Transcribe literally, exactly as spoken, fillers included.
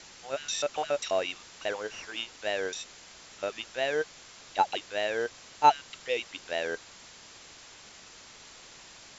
Once upon a time, there were three bears. A big bear, a big bear, and a baby bear.